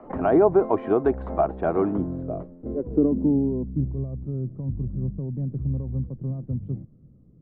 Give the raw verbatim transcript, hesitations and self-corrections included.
Krajowy Ośrodek Wsparcia Rolnictwa. Jak co roku od kilku lat konkurs został objęty honorowym patronatem przez